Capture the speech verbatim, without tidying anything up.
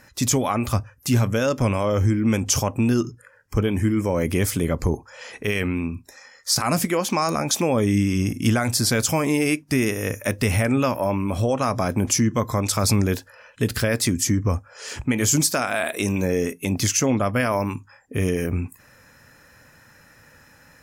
De to andre, de har været på en højere hylde, men trådt ned på den hylde, hvor A G F ligger på. Øhm, Sana fik jo også meget lang snor i, i lang tid, så jeg tror ikke, det, at det handler om hårdt arbejdende typer kontra sådan lidt, lidt kreative typer. Men jeg synes, der er en, en diskussion, der er værd om... Øh,